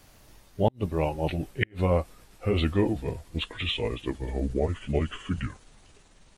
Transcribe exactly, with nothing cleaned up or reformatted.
Wonderbra model Eva Herzegova was criticized over her wife-like figure.